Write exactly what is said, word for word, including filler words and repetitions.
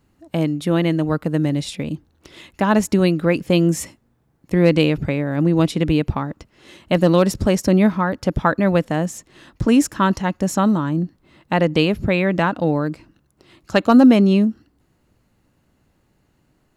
and join in the work of the ministry. God is doing great things through a day of prayer, and we want you to be a part. If the Lord has placed on your heart to partner with us, please contact us online at a day of prayer dot org. Click on the menu